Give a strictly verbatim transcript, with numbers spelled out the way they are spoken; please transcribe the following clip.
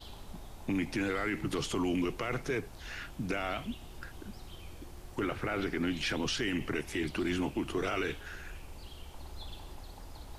un itinerario piuttosto lungo e parte da quella frase che noi diciamo sempre, che il turismo culturale